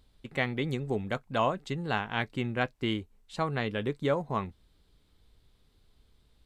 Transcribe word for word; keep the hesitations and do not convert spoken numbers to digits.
Di căn đến những vùng đất đó chính là Akinrati, sau này là Đức Giáo Hoàng.